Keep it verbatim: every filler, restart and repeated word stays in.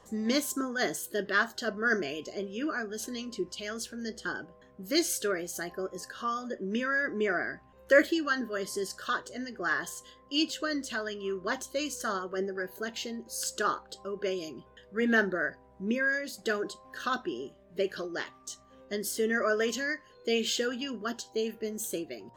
Miss Meliss, the Bathtub Mermaid, and you are listening to Tales from the Tub. This story cycle is called Mirror, Mirror, thirty-one voices caught in the glass, each one telling you what they saw when the reflection stopped obeying. Remember, mirrors don't copy, they collect. And sooner or later, they show you what they've been saving.